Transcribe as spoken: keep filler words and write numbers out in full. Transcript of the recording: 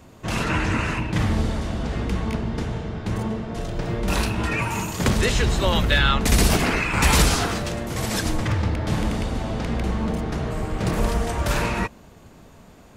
This should slow him down.